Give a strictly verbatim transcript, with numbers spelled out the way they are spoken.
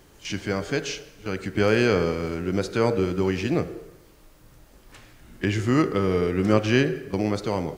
J'ai fait un fetch, j'ai récupéré euh, le master d'origine, et je veux euh, le merger dans mon master à moi.